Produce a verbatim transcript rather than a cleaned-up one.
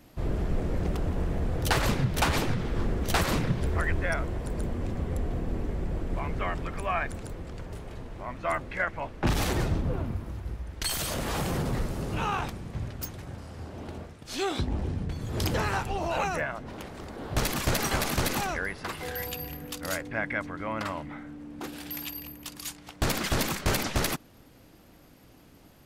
Target down. Bombs armed, look alive. Bombs armed, careful. One down. Area secure. Alright, pack up, we're going home.